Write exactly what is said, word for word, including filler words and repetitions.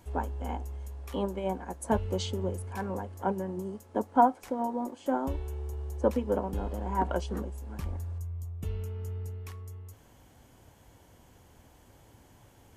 like that. And then I tuck the shoelace kind of like underneath the puff so it won't show, so people don't know that I have a shoelace in my hair.